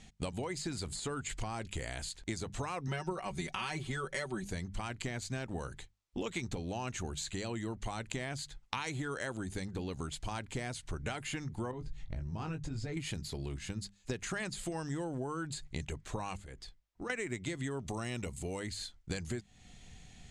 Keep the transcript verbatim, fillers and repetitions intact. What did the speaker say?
The Voices of Search podcast is a proud member of the I Hear Everything podcast network. Looking to launch or scale your podcast? I Hear Everything delivers podcast production, growth, and monetization solutions that transform your words into profit. Ready to give your brand a voice? Then visit